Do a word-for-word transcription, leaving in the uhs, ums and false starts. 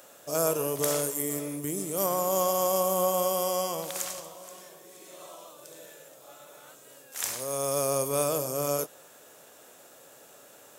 أربعين بيا أبد